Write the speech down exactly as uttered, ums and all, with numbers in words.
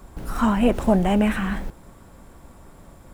ขอเหตุผลได้ไหมคะ